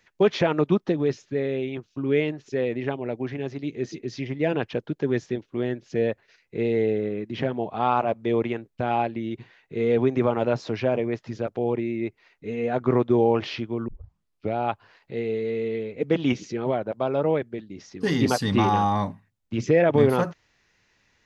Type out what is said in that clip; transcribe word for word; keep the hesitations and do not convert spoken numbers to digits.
Poi c'hanno tutte queste influenze, diciamo, la cucina sili- eh, si- siciliana c'ha tutte queste influenze, eh, diciamo, arabe, orientali, eh, quindi vanno ad associare questi sapori, eh, agrodolci con l'uva. eh, è bellissimo, guarda, Ballarò è bellissimo, di Sì, sì, mattina. ma, Di sera ma poi un'altra. infatti.